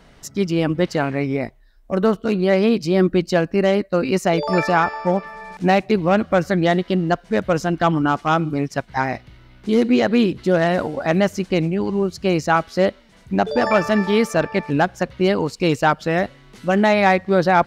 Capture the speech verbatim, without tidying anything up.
इसकी जीएमपी चल रही है। और दोस्तों यही जीएमपी चलती रही तो इस आईपीओ से आपको इक्यानवे परसेंट यानी कि नब्बे परसेंट का मुनाफा मिल सकता है। ये भी अभी जो है एनएससी के न्यू रूल्स के हिसाब से नब्बे परसेंट की सर्किट लग सकती है, उसके हिसाब से है, वरना ये आईपीओ से आप